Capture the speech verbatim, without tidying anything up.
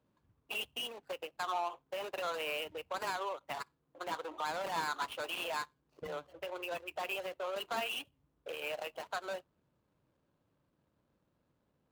Sí, sí, sé que estamos dentro de, de CONADU, o sea, una abrumadora mayoría de docentes universitarios de todo el país, eh, rechazando